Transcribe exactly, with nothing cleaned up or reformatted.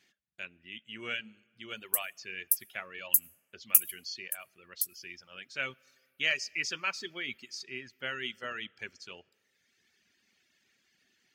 and you, you earn you earn the right to to carry on as manager and see it out for the rest of the season, I think. So, yeah, it's, it's a massive week. It's, it is very, very pivotal.